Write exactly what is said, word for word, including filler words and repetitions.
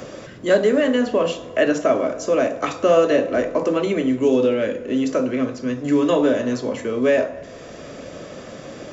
Yeah, they wear N S watch at the start what, so like after that, like ultimately when you grow older right, and you start to become X-Men, you will not wear a N S watch, you will wear